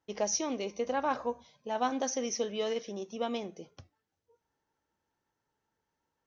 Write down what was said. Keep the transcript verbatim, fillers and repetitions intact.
publicación de este trabajo, la banda se disolvió definitivamente.